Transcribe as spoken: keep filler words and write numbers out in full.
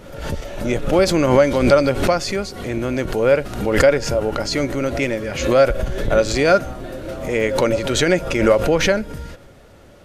Y después uno va encontrando espacios en donde poder volcar esa vocación que uno tiene de ayudar a la sociedad eh, con instituciones que lo apoyan